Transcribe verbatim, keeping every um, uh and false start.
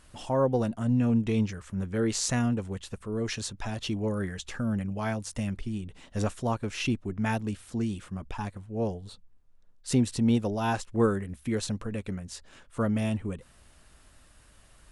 horrible and unknown danger from the very sound of which the ferocious Apache warriors turn in wild stampede as a flock of sheep would madly flee from a pack of wolves, seems to me the last word in fearsome predicaments for a man who had